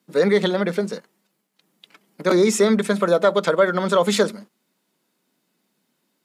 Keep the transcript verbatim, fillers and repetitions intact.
Fan के खेलने में डिफरेंस है, तो यही सेम डिफरेंस पड़ जाता है आपको थर्ड पार्टी टूर्नामेंट्स और ऑफिशियल्स में।